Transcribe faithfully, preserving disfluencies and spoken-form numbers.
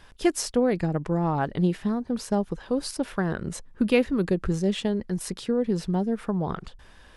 Kit's story got abroad, and he found himself with hosts of friends who gave him a good position and secured his mother from want.